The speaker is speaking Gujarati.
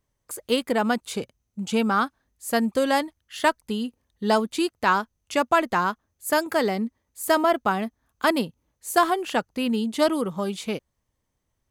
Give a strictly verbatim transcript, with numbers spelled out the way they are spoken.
ચેસ એક રમત છે જેમાં સંતુલન, શક્તિ, લવચીકતા, ચપળતા, સંકલન, સમર્પણ અને સહનશક્તિની જરૂર હોય છે.